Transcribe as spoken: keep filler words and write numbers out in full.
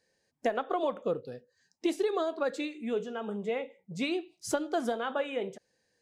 त्यांना प्रमोट करतोय। तिसरी महत्वाची योजना म्हणजे जी संत जनाबाई यांच्या